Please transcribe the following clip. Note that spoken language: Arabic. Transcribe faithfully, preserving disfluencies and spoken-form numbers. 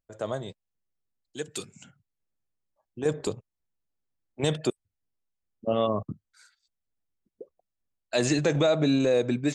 تمانية. ليبتون. ليبتون. نبتون. اه. ازيدك بقى بال... بالبيست